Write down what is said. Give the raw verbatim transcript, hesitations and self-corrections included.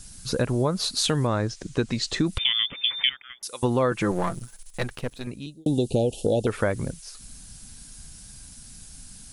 at once surmised that these two fragments of a larger one, and kept an eager lookout for other fragments.